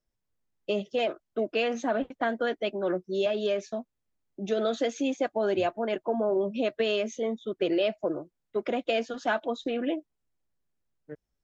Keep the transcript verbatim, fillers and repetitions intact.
Es que tú que sabes tanto de tecnología y eso, yo no sé si se podría poner como un G P S en su teléfono. ¿Tú crees que eso sea posible?